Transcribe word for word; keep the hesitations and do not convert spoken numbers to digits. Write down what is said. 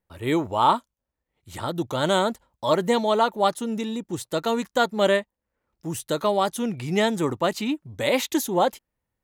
अरे व्वा! ह्या दुकानांत अर्द्या मोलाक वाचून दिल्लीं पुस्तकां विकतात मरे. पुस्तकां वाचून गिन्यान जोडपाची बॅश्ट सुवात ही.